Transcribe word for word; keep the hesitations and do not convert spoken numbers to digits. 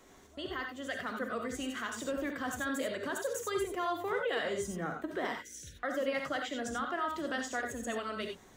Any packages that come from overseas has to go through customs, and the customs place in California is not the best. Our Zodiac collection has not been off to the best start since I went on vacation.